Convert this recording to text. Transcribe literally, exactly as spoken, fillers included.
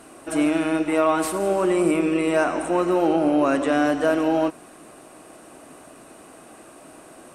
برسولهم ليأخذوه وجادلوا